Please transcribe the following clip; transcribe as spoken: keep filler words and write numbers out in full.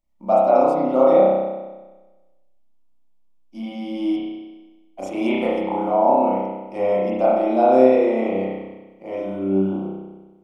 Bastardos sin Gloria y sí, peliculón, güey. Eh, y también la de el